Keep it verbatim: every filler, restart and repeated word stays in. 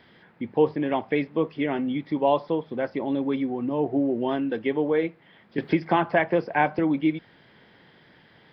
Be posting it on Facebook, here on YouTube also, so that's the only way you will know who won the giveaway. Just please contact us after we give you